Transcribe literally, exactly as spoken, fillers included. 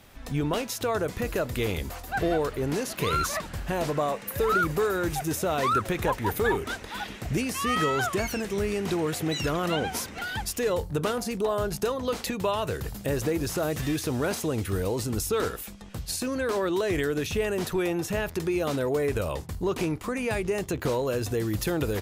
You might start a pickup game, or in this case, have about thirty birds decide to pick up your food. These seagulls definitely endorse McDonald's. Still, the bouncy blondes don't look too bothered as they decide to do some wrestling drills in the surf. Sooner or later, the Shannon twins have to be on their way though, looking pretty identical as they return to their